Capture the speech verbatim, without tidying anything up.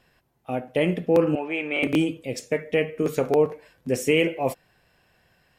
A tentpole movie may be expected to support the sale of